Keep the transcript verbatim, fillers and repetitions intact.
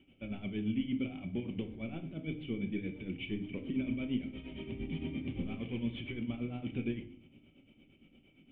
La nave Libra, a bordo quaranta persone dirette al centro in Albania. L'auto non si ferma all'alta dei